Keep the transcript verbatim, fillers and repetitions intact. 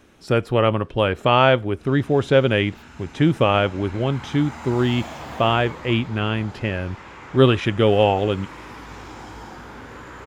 So that's what I'm going to play. Five with three, four, seven, eight, with two, five, with one, two, three, five, eight, nine, ten. Really should go all, and